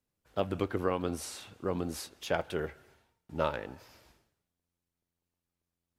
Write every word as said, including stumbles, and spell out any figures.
of the book of Romans, Romans chapter nine.